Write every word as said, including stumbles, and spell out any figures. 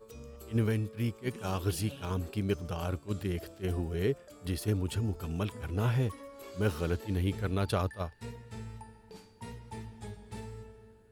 Inventory के कागजी काम की मिकदार को देखते हुए, जिसे मुझे मुकम्मल करना है, मैं गलती नहीं करना चाहता।